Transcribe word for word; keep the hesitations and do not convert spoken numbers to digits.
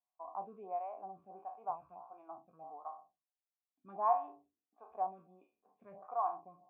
ad unire la nostra vita privata con il nostro lavoro. Magari soffriamo di stress cronico,